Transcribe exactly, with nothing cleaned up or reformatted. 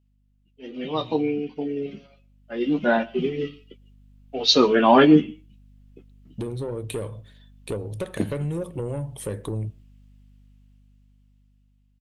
Nếu mà không không thấy một cái cái hồ sơ với nó ấy. Đúng rồi, kiểu kiểu tất cả các nước đúng không phải cùng